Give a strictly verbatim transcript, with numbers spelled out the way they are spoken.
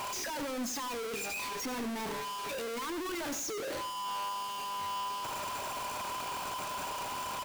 comensales forman el ángulo sur.